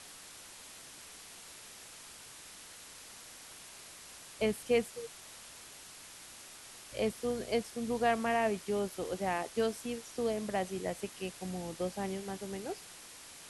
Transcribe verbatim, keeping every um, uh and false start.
Es que es, es un, es un lugar maravilloso. O sea, yo sí estuve en Brasil hace que como dos años más o menos.